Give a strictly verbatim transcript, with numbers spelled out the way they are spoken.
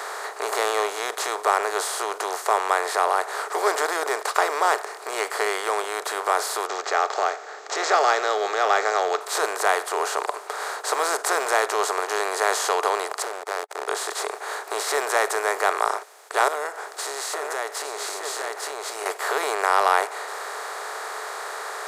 你可以用 YouTube 把那个速度放慢下来。如果你觉得有点太慢，你也可以用 YouTube 把速度加快。接下来呢，我们要来看看我正在做什么。什么是正在做什么？就是你在手头你正在做的事情。你现在正在干嘛？然而，其实现在进行，现在进行也可以拿来